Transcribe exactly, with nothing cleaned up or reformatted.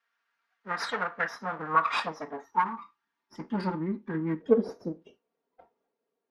L'ancien emplacement de marchés et de foires, c'est aujourd'hui un lieu touristique.